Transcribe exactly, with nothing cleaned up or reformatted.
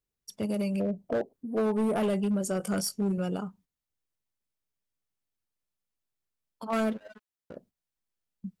इस पे करेंगे तो वो भी अलग ही मजा था स्कूल वाला। और